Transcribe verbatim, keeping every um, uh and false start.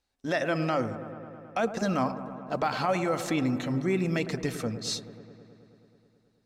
Let them know. Opening up about how you are feeling can really make a difference.